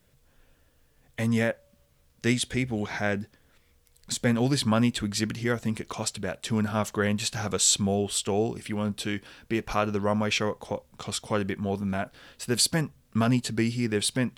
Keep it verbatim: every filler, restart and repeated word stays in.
And yet these people had spent all this money to exhibit here. I think it cost about two and a half grand just to have a small stall. If you wanted to be a part of the runway show, it cost quite a bit more than that. So they've spent money to be here. They've spent